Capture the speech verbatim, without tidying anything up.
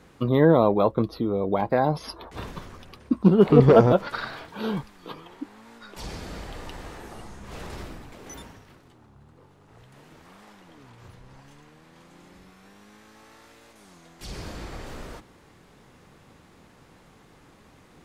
Here, uh, welcome to uh, Whack-Ass.